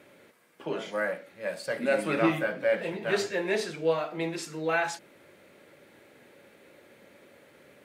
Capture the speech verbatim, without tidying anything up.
push. Right. Yeah. Second, that's you get he, off that bench. And this, and this is what I mean. This is the last